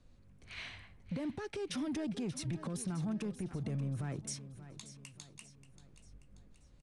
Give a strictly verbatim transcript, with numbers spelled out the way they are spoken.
Dem package one hundred gifts because na one hundred people dem invite.